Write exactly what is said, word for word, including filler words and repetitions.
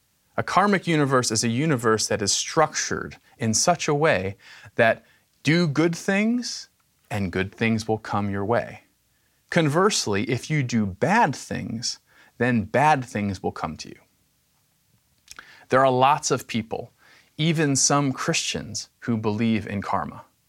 A karmic universe is a universe that is structured in such a way that do good things and good things will come your way. Conversely, if you do bad things, then bad things will come to you. There are lots of people, even some Christians, who believe in karma.